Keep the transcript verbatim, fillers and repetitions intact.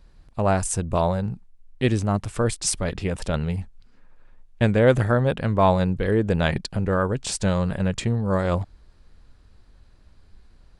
Alas, said Balin, it is not the first despite he hath done me. And there the hermit and Balin buried the knight under a rich stone and a tomb royal.